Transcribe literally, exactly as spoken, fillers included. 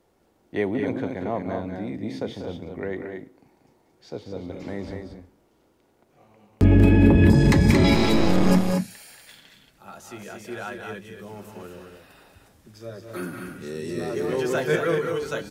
Yeah, we've been cooking up, man. These, these sessions have been great. These sessions have been amazing. I see, I see the idea that you're going for, though. Exactly. Yeah, yeah. It was just like, it was just like